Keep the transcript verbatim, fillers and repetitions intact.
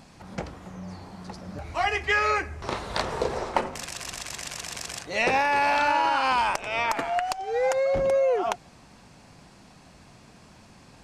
Heineken! Yeah!